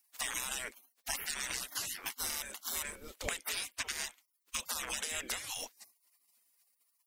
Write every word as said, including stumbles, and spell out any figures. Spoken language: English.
We talked about, okay, where do you go?